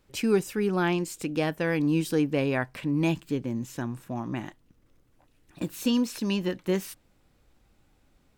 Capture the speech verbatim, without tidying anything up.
two or three lines together, and usually they are connected in some format. It seems to me that this